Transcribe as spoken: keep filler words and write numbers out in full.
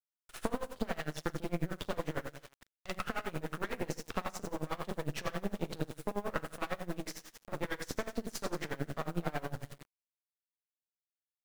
full of plans for giving her pleasure and cramming the greatest possible amount of enjoyment into the four or five weeks of their expected sojourn on the island.